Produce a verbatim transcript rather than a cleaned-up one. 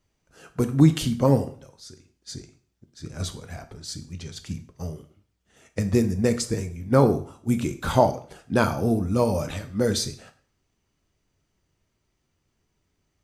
But we keep on, though, see, see, see, that's what happens. See, we just keep on. And then the next thing you know, we get caught. Now, oh, Lord, have mercy.